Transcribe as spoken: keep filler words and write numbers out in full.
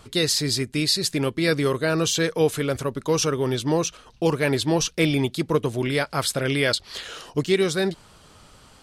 και συζητήσεις την οποία διοργάνωσε ο φιλανθρωπικός οργανισμός, οργανισμός Ελληνική Πρωτοβουλία Αυστραλίας. Ο κύριος Δένδια